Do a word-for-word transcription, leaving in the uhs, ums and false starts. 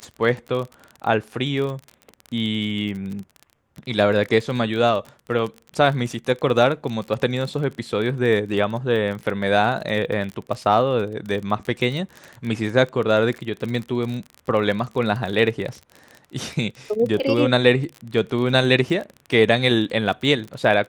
expuesto al frío y, y la verdad que eso me ha ayudado. Pero, ¿sabes? Me hiciste acordar como tú has tenido esos episodios de, digamos, de enfermedad eh, en tu pasado, de, de más pequeña, me hiciste acordar de que yo también tuve m- problemas con las alergias. Y ¿Cómo yo tuve crees? una alergia, yo tuve una alergia que era en el, en la piel, o sea, era